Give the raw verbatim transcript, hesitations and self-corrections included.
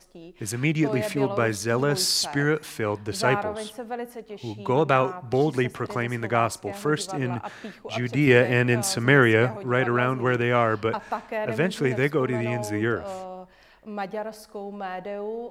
is immediately fueled by zealous, Spirit-filled disciples who go about boldly proclaiming the gospel, first in Judea and in Samaria, right around where they are, but eventually they go to the ends of the earth.